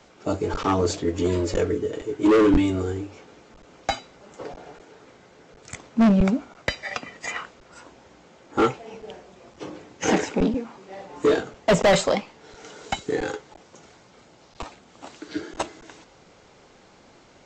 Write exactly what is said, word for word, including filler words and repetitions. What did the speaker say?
fucking Hollister jeans every day. You know what I mean? Like, when you, huh? That's for you. Yeah. Especially. Yeah.